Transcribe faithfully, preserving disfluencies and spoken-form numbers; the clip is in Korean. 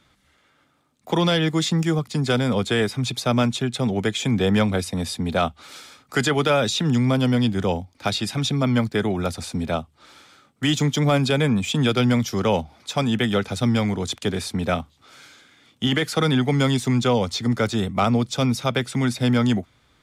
코로나십구 신규 확진자는 어제 삼십사만 칠천오백오십사 명 발생했습니다. 그제보다 십육만여 명이 늘어 다시 삼십만 명대로 올라섰습니다. 위중증 환자는 오십팔 명 줄어 천이백십오 명으로 집계됐습니다. 이백삼십칠 명이 숨져 지금까지 만 오천사백이십삼 명이